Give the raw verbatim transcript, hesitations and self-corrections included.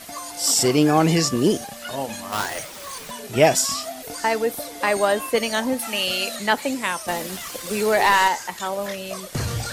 sitting on his knee. Oh my. Yes. I was I was sitting on his knee. Nothing happened. We were at a Halloween